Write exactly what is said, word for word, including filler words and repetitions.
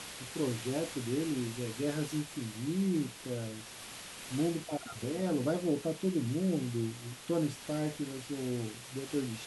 o projeto deles é Guerras Infinitas, Mundo Paralelo, vai voltar todo mundo, o Tony Stark vai ser o Doutor